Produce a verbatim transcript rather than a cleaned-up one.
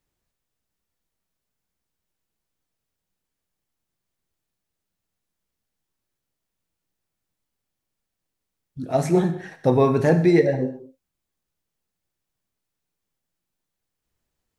اصلا طب بتحبي